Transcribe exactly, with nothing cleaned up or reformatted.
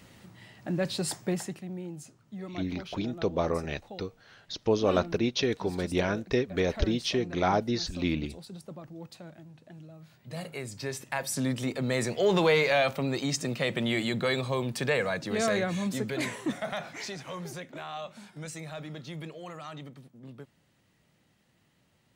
Il quinto baronetto sposò l'attrice e commediante Beatrice Gladys Lilly. That is just absolutely amazing. All the way uh, from the Eastern Cape, and you, you're going home today, right? You were yeah, saying. Yeah, I'm homesick. You've been, she's homesick now, missing hubby, but you've been all around. You've been,